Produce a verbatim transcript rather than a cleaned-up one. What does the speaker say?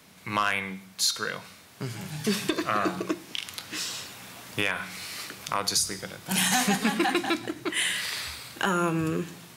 mind screw. Mm-hmm. um, yeah, I'll just leave it at that. um,